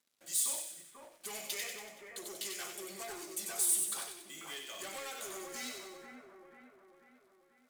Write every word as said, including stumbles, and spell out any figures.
biso donc tokoke na komba oti na suka yango na tolobi